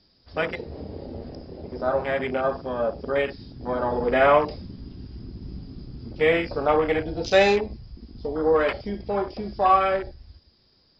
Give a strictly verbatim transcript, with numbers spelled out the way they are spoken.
Like it, because I don't have enough uh, threads going all the way down. Okay, so now we're going to do the same. So we were at two point two five.